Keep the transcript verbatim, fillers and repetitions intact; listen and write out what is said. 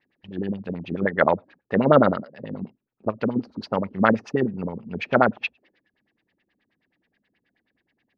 Entendi, entendi, legal. Tem uma eh, estava tendo uma discussão aqui mais cedo no no chat